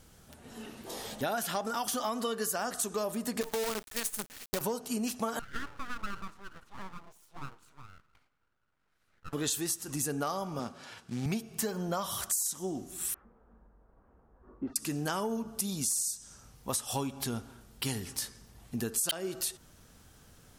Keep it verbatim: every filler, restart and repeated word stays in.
Ja, es haben auch schon andere gesagt, sogar wiedergeborene Christen, ja, wollt ihr nicht mal... Aber Geschwister, dieser Name Mitternachtsruf ist genau dies, was heute gilt. In der Zeit